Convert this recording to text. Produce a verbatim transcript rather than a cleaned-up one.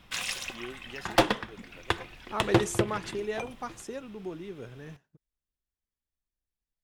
E, e a gente... Ah, mas esse São Martín, ele era um parceiro do Bolívar, né?